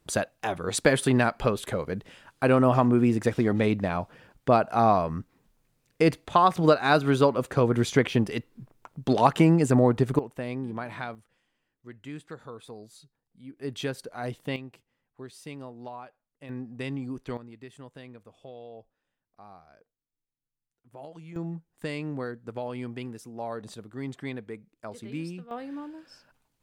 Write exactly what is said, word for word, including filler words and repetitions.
set ever, especially not post-COVID. I don't know how movies exactly are made now, but um, it's possible that as a result of COVID restrictions, it blocking is a more difficult thing. You might have reduced rehearsals. You it just I think we're seeing a lot, and then you throw in the additional thing of the whole uh, volume thing, where the volume being this large instead of a green screen, a big L C D. Did they use the volume on this?